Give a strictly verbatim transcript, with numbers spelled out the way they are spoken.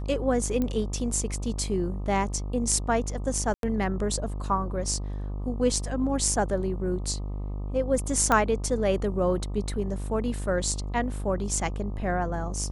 It was in eighteen sixty-two that, in spite of the Southern members of Congress who wished a more southerly route, it was decided to lay the road between the forty-first and forty-second parallels.